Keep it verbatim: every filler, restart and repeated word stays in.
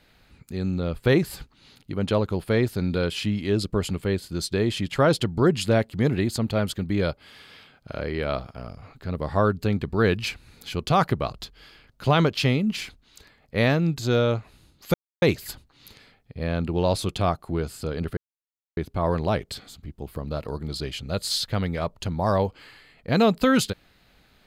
in uh, faith, evangelical faith, and uh, she is a person of faith to this day. She tries to bridge that community. Sometimes can be a, a uh, uh, kind of a hard thing to bridge. She'll talk about climate change and uh, faith. And we'll also talk with uh, Interfaith Power and Light, some people from that organization. That's coming up tomorrow and on Thursday.